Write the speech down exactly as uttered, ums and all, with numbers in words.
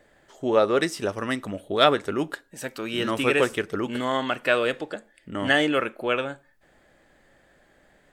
jugadores y la forma en cómo jugaba el Toluca. Exacto, y el no Tigres fue cualquier Toluca. No ha marcado época, no. Nadie lo recuerda.